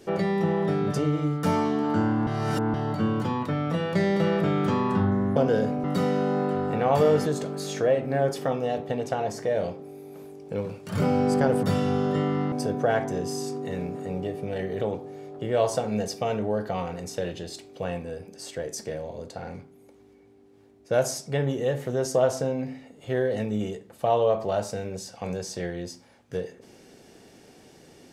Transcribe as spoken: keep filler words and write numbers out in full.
D. And all those just straight notes from that pentatonic scale. It'll, it's kind of to practice and, and get familiar. It'll give you all something that's fun to work on instead of just playing the, the straight scale all the time. So that's going to be it for this lesson. Here in the follow-up lessons on this series, the